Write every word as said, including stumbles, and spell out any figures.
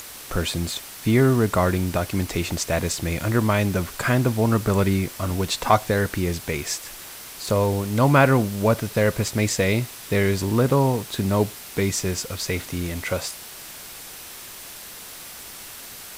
person's fear regarding documentation status may undermine the kind of vulnerability on which talk therapy is based. So no matter what the therapist may say, there is little to no basis of safety and trust.